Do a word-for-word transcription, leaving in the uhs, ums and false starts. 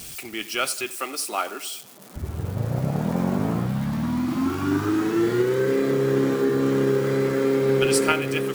can be adjusted from the sliders. But it's kind of difficult.